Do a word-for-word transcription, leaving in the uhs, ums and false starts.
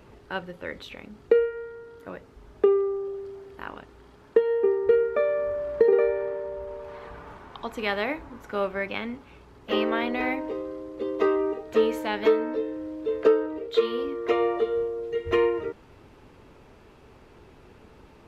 of the third string. Oh wait, that one. All together, let's go over again. A minor, D seven, G,